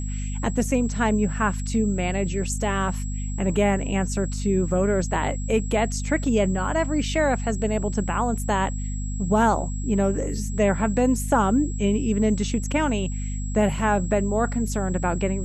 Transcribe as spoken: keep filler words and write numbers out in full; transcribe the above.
At the same time, you have to manage your staff and again, answer to voters that it gets tricky, and not every sheriff has been able to balance that well. You know, there have been some, in, even in Deschutes County, that have been more concerned about getting